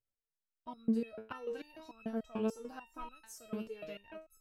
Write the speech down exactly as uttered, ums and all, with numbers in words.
Om du aldrig har hört talas om det här fallet så råder jag dig att